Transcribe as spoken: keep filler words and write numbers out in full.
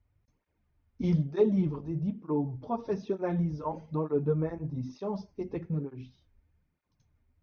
Il délivre des diplômes professionnalisants dans le domaine des sciences et technologies.